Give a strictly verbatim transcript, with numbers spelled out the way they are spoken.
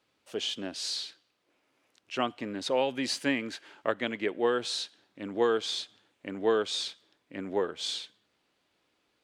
selfishness, drunkenness, all these things are going to get worse and worse and worse and worse.